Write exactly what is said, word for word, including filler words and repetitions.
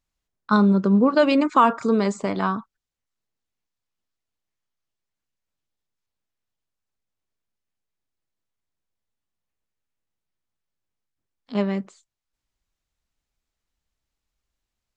Anladım. Burada benim farklı mesela. Evet.